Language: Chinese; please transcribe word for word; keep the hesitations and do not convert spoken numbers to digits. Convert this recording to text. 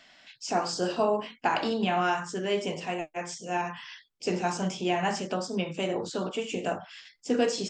小时候打疫苗啊之类，检查牙齿啊、检查身体啊，那些都是免费的，所以我就觉得这个其